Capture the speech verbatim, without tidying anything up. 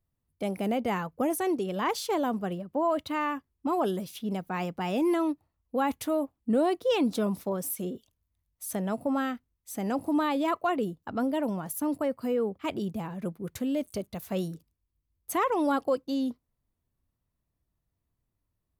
dangane da gwarzon da ya lashe lambar yabo ta mawallafi na baya-bayan nan wato Ngo Jeong Fose. Sannan kuma sannan kuma ya ƙware a ɓangaren wasan kwaikwayo haɗi da rubutun littattafai. Tarin waƙoƙi